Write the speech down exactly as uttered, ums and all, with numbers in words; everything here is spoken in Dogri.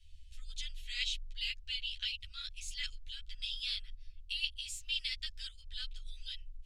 फ्रोजन फ्रैश ब्लैकबेरी आइटमां इसलै उपलब्ध नेईं हैन, एह् इस म्हीनै तक्कर उपलब्ध होङन।